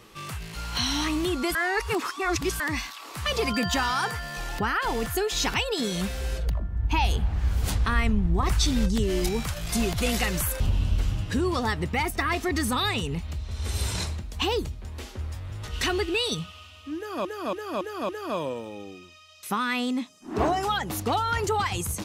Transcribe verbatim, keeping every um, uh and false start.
Oh, I need this. I did a good job. Wow, it's so shiny. Hey. I'm watching you. Do you think I'm s- Who will have the best eye for design? Hey! Come with me. No, no, no, no, no. Fine. Going once, going twice.